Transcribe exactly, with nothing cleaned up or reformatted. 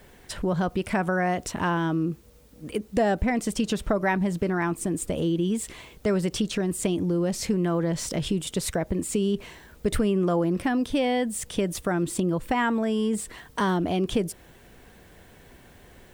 will help you cover it. Um, it the Parents as Teachers program has been around since the eighties. There was a teacher in Saint Louis who noticed a huge discrepancy between low-income kids, kids from single families, um, and kids